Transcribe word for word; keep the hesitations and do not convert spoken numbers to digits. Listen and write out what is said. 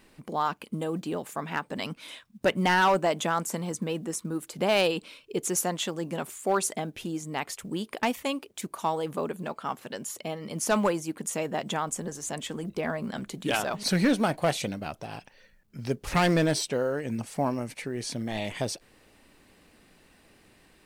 block no deal from happening. But now that Johnson has made this move today, it's essentially going to force M Ps next week, I think, to call a vote of no confidence. And in some ways, you could say that Johnson is essentially daring them to do yeah. so. So here's my question about that. The prime minister, in the form of Theresa May, has